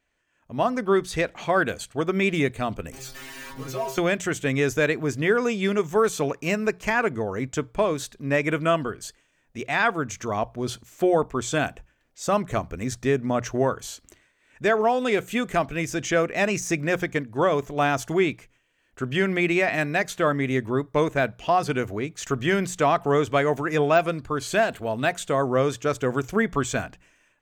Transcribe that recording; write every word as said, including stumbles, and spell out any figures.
Among the groups hit hardest were the media companies. What is also interesting is that it was nearly universal in the category to post negative numbers. The average drop was four percent. Some companies did much worse. There were only a few companies that showed any significant growth last week. Tribune Media and Nexstar Media Group both had positive weeks. Tribune stock rose by over eleven percent, while Nexstar rose just over three percent.